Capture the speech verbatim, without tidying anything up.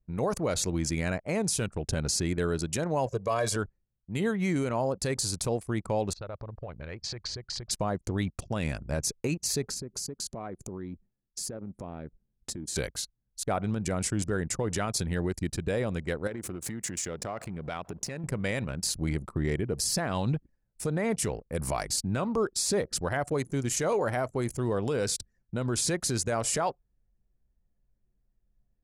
Northwest Louisiana, and Central Tennessee. There is a Gen Wealth advisor near you, and all it takes is a toll-free call to set up an appointment. eight six six, six five three, P L A N. That's eight six six, six five three, seven five two six. Scott Inman, John Shrewsbury, and Troy Johnson here with you today on the Get Ready for the Future show, talking about the Ten Commandments we have created of sound financial advice. Number six, we're halfway through the show, we're halfway through our list. Number six is thou shalt